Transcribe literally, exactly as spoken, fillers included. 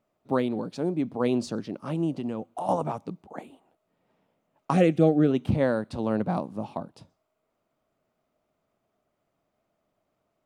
brain works. I'm going to be a brain surgeon. I need to know all about the brain. I don't really care to learn about the heart.